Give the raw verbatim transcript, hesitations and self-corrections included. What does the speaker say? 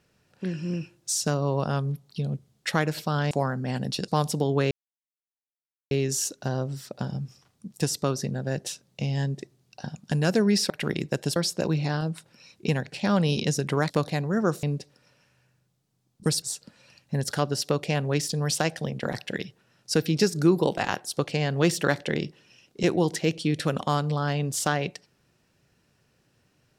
Mm-hmm. So, um, you know, try to find for and manage it, responsible ways of um, disposing of it. And uh, another resource that the source that we have in our county is a direct Spokane River and it's called the Spokane Waste and Recycling Directory. So if you just Google that, Spokane Waste Directory, it will take you to an online site